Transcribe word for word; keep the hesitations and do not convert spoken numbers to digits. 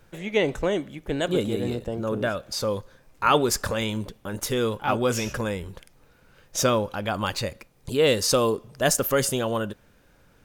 If you're getting claimed, you can never yeah, get yeah, anything. Yeah, no doubt. So I was claimed until Ouch. I wasn't claimed. So I got my check. Yeah, so that's the first thing I wanted to